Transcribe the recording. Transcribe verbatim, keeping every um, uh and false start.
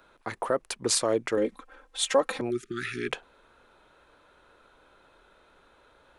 I crept beside Drake, struck him with my head.